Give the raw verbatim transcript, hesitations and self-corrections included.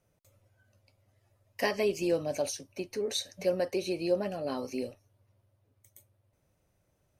Cada idioma dels subtítols té el mateix idioma en l'àudio.